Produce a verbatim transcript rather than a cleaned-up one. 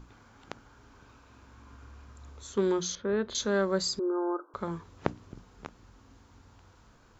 сумасшедшая восьмерка